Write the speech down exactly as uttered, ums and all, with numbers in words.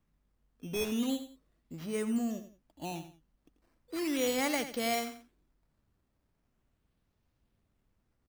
benu, viemu oh iwie yeleke